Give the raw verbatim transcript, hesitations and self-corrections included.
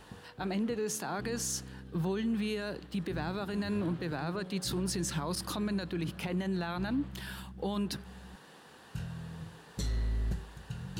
Am Ende des Tages wollen wir die Bewerberinnen und Bewerber, die zu uns ins Haus kommen, natürlich kennenlernen und